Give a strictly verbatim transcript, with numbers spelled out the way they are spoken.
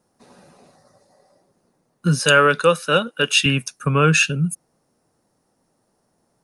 Zaragoza achieved promotion.